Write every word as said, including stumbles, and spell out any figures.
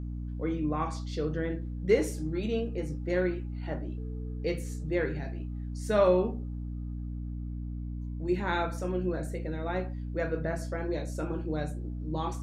or you lost children, this reading is very heavy. It's very heavy. So we have someone who has taken their life. We have a best friend. We have someone who has lost